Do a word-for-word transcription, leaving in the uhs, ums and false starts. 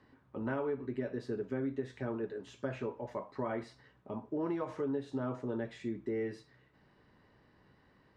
are now able to get this at a very discounted and special offer price. I'm only offering this now for the next few days.